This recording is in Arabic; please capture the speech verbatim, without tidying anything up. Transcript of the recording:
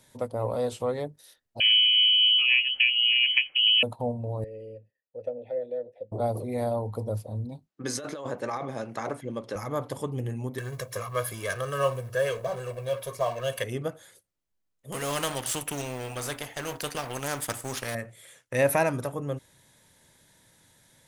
صوتك هوائية شوية تكهم و... وتعمل الحاجة اللي هي بتحبها فيها وكده، فاهمني؟ بالذات لو هتلعبها، انت عارف لما بتلعبها بتاخد من المود اللي انت بتلعبها فيه. يعني انا لو متضايق وبعمل اغنيه بتطلع اغنيه كئيبه، ولو انا مبسوط ومزاجي حلو بتطلع اغنيه مفرفوشه يعني. هي فعلا بتاخد من